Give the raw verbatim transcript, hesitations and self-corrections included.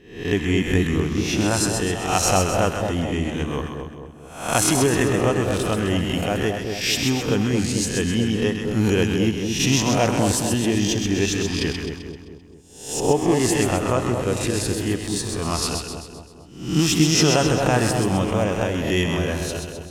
de că e periodic și lasă-te asaltat de ideile lor. Asigură-te că toate persoanele implicate știu că nu există limite, îngrădiri și nici măcar constrângeri în ce privește bugetul. Scopul este ca toate cărțile să fie puse pe masă. Nu știi niciodată care este următoarea ta idee măreață.